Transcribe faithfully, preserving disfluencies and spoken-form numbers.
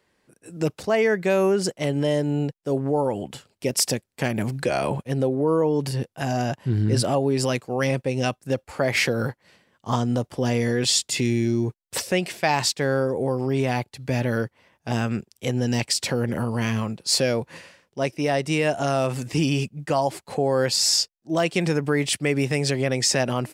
the player goes and then the world gets to kind of go. And the world uh, mm-hmm. is always like ramping up the pressure on the players to think faster or react better um, in the next turn around. So like the idea of the golf course, like Into the Breach, maybe things are getting set on